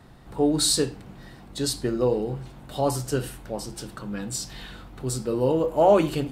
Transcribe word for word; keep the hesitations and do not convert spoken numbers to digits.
post it just below, positive positive comments, post it below, or you can